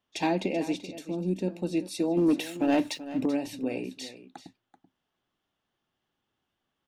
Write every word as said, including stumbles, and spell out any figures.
teilte er sich die Torhüterposition mit Fred Brathwaite.